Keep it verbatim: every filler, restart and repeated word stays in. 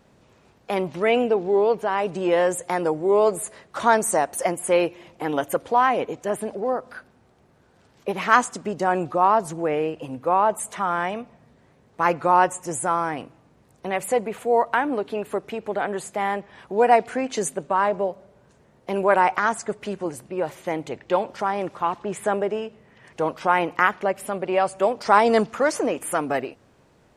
and bring the world's ideas and the world's concepts and say, and let's apply it. It doesn't work. It has to be done God's way, in God's time, by God's design. And I've said before, I'm looking for people to understand what I preach is the Bible, and what I ask of people is be authentic. Don't try and copy somebody. Don't try and act like somebody else. Don't try and impersonate somebody.